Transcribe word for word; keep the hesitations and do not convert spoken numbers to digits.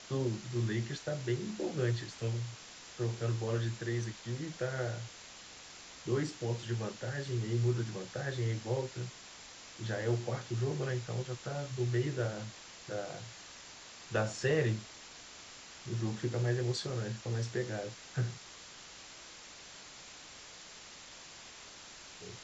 do, do Lakers está bem empolgante. Eles estão trocando bola de três aqui e tá dois pontos de vantagem, aí muda de vantagem, aí volta. Já é o quarto jogo, né? Então já tá no meio da, da, da série. O jogo fica mais emocionante, fica mais pegado.